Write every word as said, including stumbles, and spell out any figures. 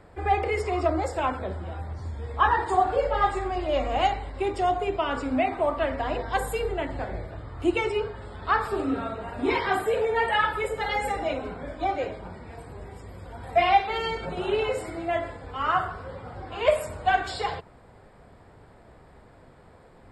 Preparatory stage हमने start कर दिया। और अब चौथी पांचवी में ये है कि चौथी पांचवी में टोटल टाइम अस्सी मिनट का रहेगा। ठीक है जी। अब सुनिए, ये अस्सी मिनट आप किस तरह से देंगे, ये देखिए। पहले तीस मिनट आप इस कक्षा